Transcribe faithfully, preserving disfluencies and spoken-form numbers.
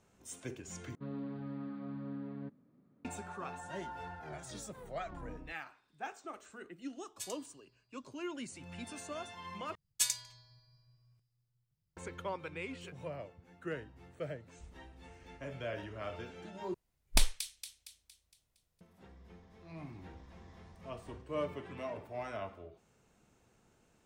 It's thick as pizza crust. Hey, that's just a flatbread. Nah, that's not true. If you look closely, you'll clearly see pizza sauce, mod. It's a combination. Wow, great, thanks. And there you have it. Mmm, that's the perfect amount of pineapple.